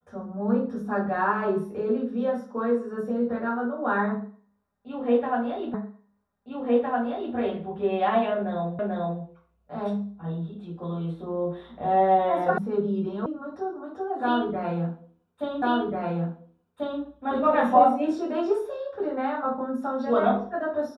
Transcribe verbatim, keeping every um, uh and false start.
Muito sagaz, ele via as coisas, assim, ele pegava no ar. E o rei tava nem aí. E o rei tava nem aí pra ele, porque, ai, anão, anão. É. Aí, ridículo isso. Mas É... inserirem, eu- muito, muito legal a Sim, ideia. sim, Legal a sim, ideia. sim. Mas de Porque qualquer isso forma, existe desde sempre, né? Uma condição sua não? genética da pessoa.